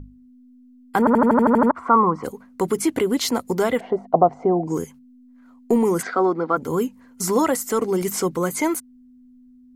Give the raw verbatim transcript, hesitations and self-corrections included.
Она в санузел, по пути привычно ударившись обо все углы. Умылась холодной водой, зло растерла лицо полотенцем